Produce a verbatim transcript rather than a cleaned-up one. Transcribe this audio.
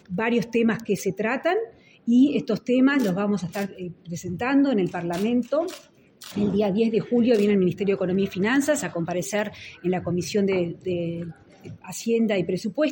varios temas que se tratan y estos temas los vamos a estar eh, presentando en el Parlamento. El día diez de julio viene el Ministerio de Economía y Finanzas a comparecer en la Comisión de, de Hacienda y Presupuestos.